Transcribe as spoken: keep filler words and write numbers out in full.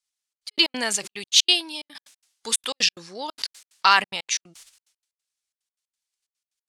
Тюремное заключение, пустой живот, армия чудовищ.